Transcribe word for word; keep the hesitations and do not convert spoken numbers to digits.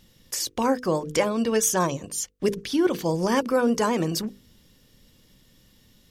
Sparkle down to a science with beautiful lab-grown diamonds.